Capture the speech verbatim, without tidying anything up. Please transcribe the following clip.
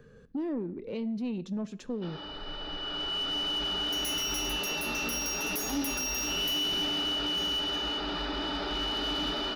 No, indeed, not at all.